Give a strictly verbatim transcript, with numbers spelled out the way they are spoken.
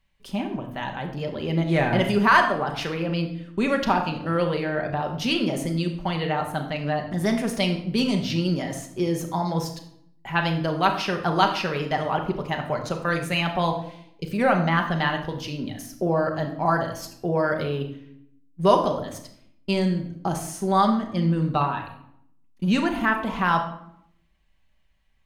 can with that, ideally. And, yeah. and if you had the luxury, I mean, we were talking earlier about genius, and you pointed out something that is interesting. Being a genius is almost having the luxury, a luxury that a lot of people can't afford. So for example, if you're a mathematical genius or an artist or a vocalist in a slum in Mumbai, you would have to have